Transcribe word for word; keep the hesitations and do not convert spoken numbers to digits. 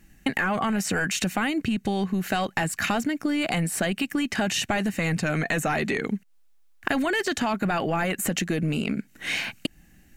out on a search to find people who felt as cosmically and psychically touched by the Phantom as I do. I wanted to talk about why it's such a good meme.